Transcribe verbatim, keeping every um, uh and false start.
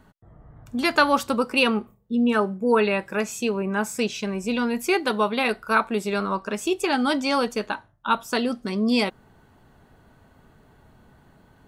Для того, чтобы крем имел более красивый, насыщенный зеленый цвет, добавляю каплю зеленого красителя, но делать это абсолютно не